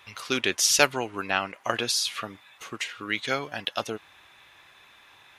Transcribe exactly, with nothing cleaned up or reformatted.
Included several renowned artists from Puerto Rico and other